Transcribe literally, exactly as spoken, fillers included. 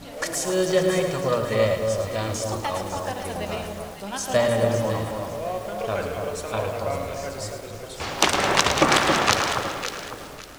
苦痛じゃないところでダンスとか音楽っていうのが伝えられるものが多分あると思います。